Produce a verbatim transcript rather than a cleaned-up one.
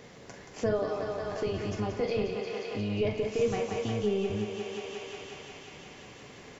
So, so if it's my turn, eh, you have to play my fucking game.